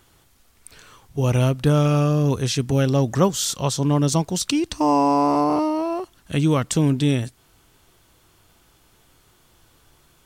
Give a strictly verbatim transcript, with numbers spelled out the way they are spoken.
What up, though? It's your boy Low Gross, also known as Uncle Skeetar, and you are tuned in